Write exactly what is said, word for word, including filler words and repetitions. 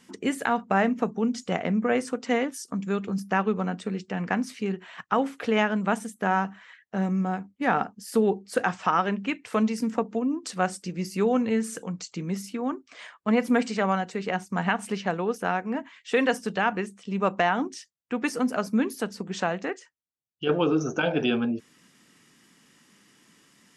ist auch beim Verbund der Embrace Hotels und wird uns darüber natürlich dann ganz viel aufklären, was es da ähm, ja, so zu erfahren gibt von diesem Verbund, was die Vision ist und die Mission. Und jetzt möchte ich aber natürlich erstmal herzlich Hallo sagen. Schön, dass du da bist, lieber Bernd. Du bist uns aus Münster zugeschaltet. Jawohl, so ist es. Danke dir, Manni.